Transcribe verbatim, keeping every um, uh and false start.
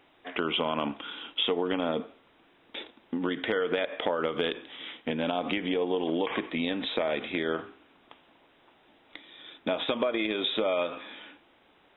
connectors on them. So we're going to repair that part of it, and then I'll give you a little look at the inside here. Now somebody has uh,